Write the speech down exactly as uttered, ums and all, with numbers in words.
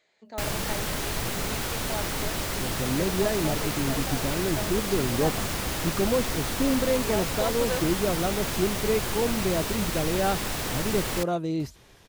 Ahora me cae muchísimo Social media y marketing digital en el sur de Europa. Y como es costumbre en Conectados, de ello hablamos siempre con Beatriz Galea, la directora de